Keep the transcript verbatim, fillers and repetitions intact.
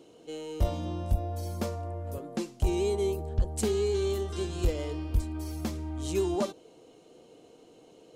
From beginning until the end, you are